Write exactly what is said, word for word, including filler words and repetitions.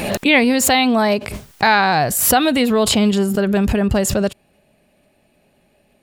you know, he was saying like uh, some of these rule changes that have been put in place for the